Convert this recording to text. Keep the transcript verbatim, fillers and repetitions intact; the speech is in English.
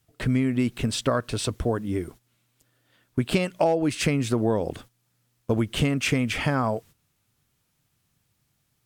community can start to support you. We can't always change the world, but we can change how